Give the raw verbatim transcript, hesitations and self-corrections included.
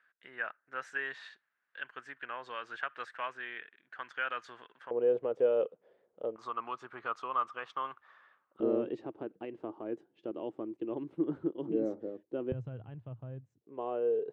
Ja, das sehe ich im Prinzip genauso. Also, ich habe das quasi konträr dazu formuliert. Ich meinte ja, ähm, so eine Multiplikation als Rechnung. Äh, ich habe halt Einfachheit statt Aufwand genommen und ja, ja. da wäre es halt Einfachheit mal